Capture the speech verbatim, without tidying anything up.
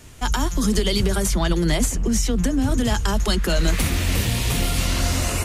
A A, rue de la Libération à Longnes ou sur demeure de la A point com.